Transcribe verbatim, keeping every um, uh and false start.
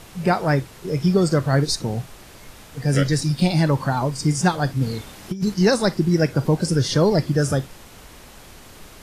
got like, like he goes to a private school because right. he just he can't handle crowds. He's not like me. He he does like to be like the focus of the show. Like he does like